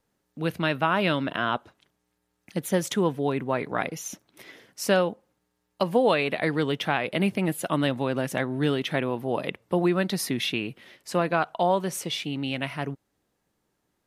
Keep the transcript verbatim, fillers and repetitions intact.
with my Viome app, it says to avoid white rice. So avoid, I really try. Anything that's on the avoid list, I really try to avoid. But we went to sushi. So I got all the sashimi and I had